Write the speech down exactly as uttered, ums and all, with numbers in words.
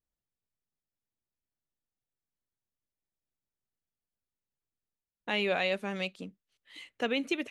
ايوه ايوه فهماكي. طب انتي